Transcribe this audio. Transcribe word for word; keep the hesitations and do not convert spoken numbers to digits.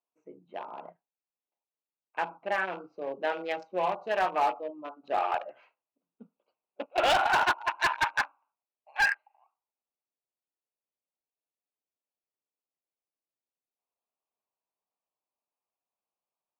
passeggiare. A pranzo da mia suocera vado a mangiare.